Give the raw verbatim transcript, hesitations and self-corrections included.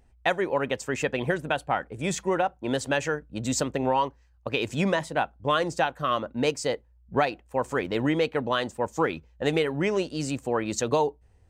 Every order gets free shipping. And here's the best part. If you screw it up, you mismeasure, you do something wrong, okay, if you mess it up, Blinds dot com makes it right for free. They remake your blinds for free, and they made it really easy for you. So go